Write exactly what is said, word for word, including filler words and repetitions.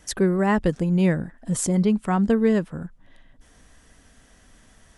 grew rapidly nearer, ascending from the river.